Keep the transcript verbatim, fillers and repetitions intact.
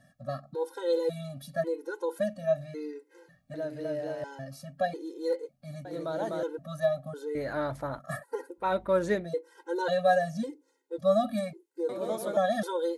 Enfin, mon frère, il a eu une petite anecdote, en fait, il avait, il avait, euh, je sais pas, il, il, il était malade, il avait posé un congé, un, enfin, pas un congé, mais un arrêt maladie, et pendant, que, que, pendant son arrêt, genre, il,